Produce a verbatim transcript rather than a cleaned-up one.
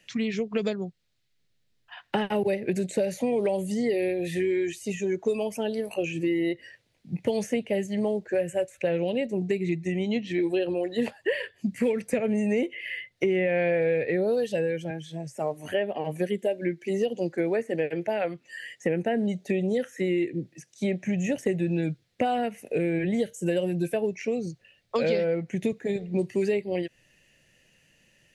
tous les jours globalement. Ah ouais, de toute façon, l'envie, euh, je, si je commence un livre, je vais penser quasiment qu'à ça toute la journée. Donc dès que j'ai deux minutes, je vais ouvrir mon livre pour le terminer. Et, euh, et ouais, ouais j'ai, j'ai, j'ai, c'est un vrai, un véritable plaisir. Donc euh, ouais, c'est même pas, c'est même pas m'y tenir. C'est ce qui est plus dur, c'est de ne pas euh, lire, c'est-à-dire de faire autre chose okay. euh, plutôt que de m'opposer avec mon livre.